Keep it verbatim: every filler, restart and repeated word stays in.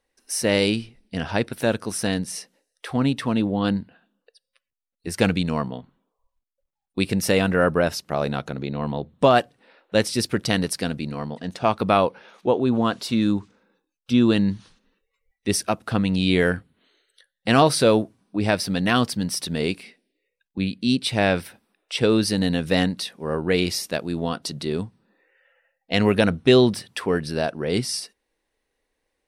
say, in a hypothetical sense, twenty twenty-one is going to be normal. We can say under our breaths, probably not going to be normal, but let's just pretend it's going to be normal and talk about what we want to do in this upcoming year. And also, we have some announcements to make. We each have chosen an event or a race that we want to do, and we're going to build towards that race.